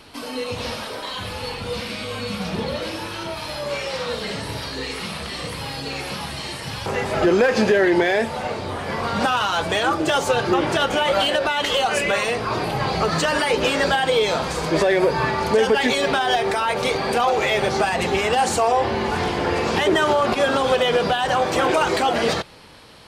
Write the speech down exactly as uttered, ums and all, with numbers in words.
You're legendary, man. Nah, man, I'm just a, I'm just like anybody else, man. I'm just like anybody else. Just like, man, just like you, anybody that can get to know everybody, man. That's all. Ain't no one getting along with everybody. I don't care what company.